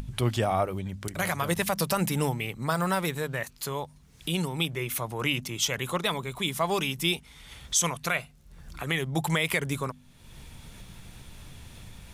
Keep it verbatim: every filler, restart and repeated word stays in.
tutto chiaro, quindi poi raga, ma avete fatto tanti nomi, ma non avete detto i nomi dei favoriti. Cioè ricordiamo che qui i favoriti sono tre, almeno i bookmaker dicono